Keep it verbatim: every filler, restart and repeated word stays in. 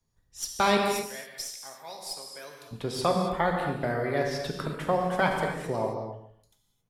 Spike strips are also built into some parking areas to control traffic flow.